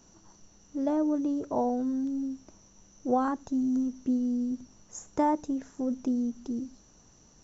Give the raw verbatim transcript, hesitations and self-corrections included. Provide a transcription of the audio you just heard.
Levelling on what be statifudity.